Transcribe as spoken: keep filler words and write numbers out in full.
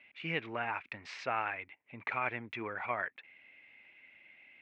She had laughed and sighed and caught him to her heart.